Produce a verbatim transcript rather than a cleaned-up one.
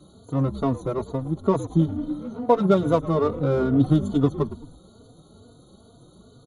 Strony Trząsy Jarosław Witkowski, organizator e, Michnickiego Sportu.